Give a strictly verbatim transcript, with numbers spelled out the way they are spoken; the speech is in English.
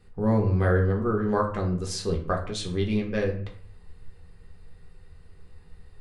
Rome, I remember, remarked on the silly practice of reading in bed.